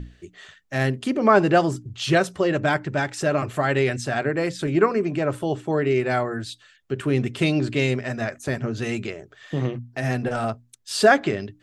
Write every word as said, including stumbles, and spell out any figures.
And keep in mind, the Devils just played a back-to-back set on Friday and Saturday, so you don't even get a full forty-eight hours between the Kings game and that San Jose game. Mm-hmm. And uh, second,